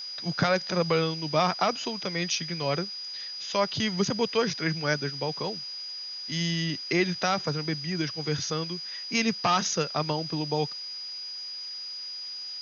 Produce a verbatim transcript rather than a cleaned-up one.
o cara que tá trabalhando no bar absolutamente ignora. Só que você botou as três moedas no balcão e ele tá fazendo bebidas, conversando, e ele passa a mão pelo balcão